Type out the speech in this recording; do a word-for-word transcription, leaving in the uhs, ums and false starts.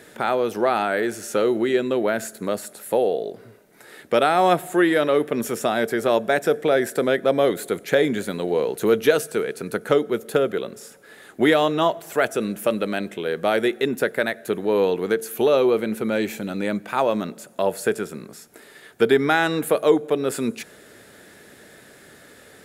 Powers rise, so we in the West must fall. But our free and open societies are better placed to make the most of changes in the world, to adjust to it and to cope with turbulence. We are not threatened fundamentally by the interconnected world with its flow of information and the empowerment of citizens. The demand for openness and